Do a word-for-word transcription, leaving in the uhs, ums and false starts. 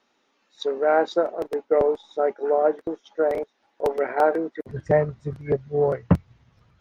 Sarasa undergoes psychological strain over having to pretend to be a boy.